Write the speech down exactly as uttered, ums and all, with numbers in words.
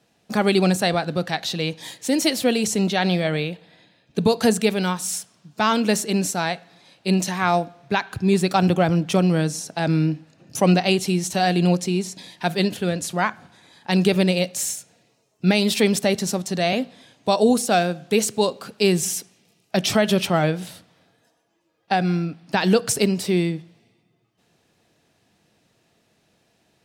I really want to say about the book, actually. Since its release in January, the book has given us boundless insight into how black music underground genres um, from the eighties to early noughties have influenced rap and given it its mainstream status of today. But also, this book is a treasure trove um, that looks into